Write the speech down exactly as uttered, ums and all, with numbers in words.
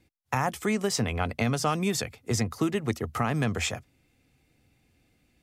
Ad-free listening on Amazon Music is included with your Prime membership.